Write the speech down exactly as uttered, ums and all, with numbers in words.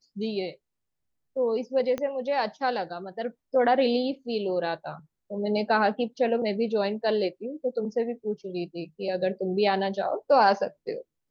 दिए। तो इस वजह से मुझे अच्छा लगा, मतलब थोड़ा रिलीफ फील हो रहा था। तो मैंने कहा कि चलो मैं भी ज्वाइन कर लेती हूँ, तो तुमसे भी पूछ रही थी कि अगर तुम भी आना चाहो तो आ सकते हो।